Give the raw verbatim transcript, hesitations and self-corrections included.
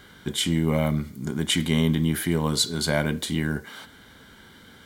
that you um, that you gained and you feel is, is added to your